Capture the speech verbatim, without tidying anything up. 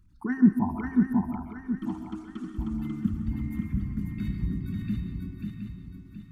Grandfather, grandfather, grandfather.